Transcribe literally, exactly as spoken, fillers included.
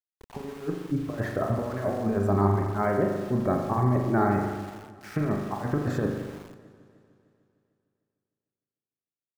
İlk başta abone ol yazan Ahmet Nail'e buradan Ahmet Nail şunu arkadaşlar